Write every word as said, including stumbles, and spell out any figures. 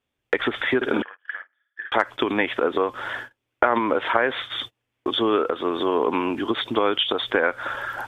existiert in facto nicht. Also ähm, es heißt so, also so im Juristendeutsch, dass der